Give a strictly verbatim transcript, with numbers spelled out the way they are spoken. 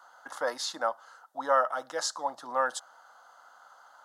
face, you know, we are, I guess, going to learn